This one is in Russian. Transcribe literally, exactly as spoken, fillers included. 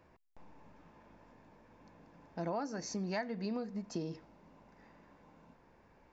роза семья любимых детей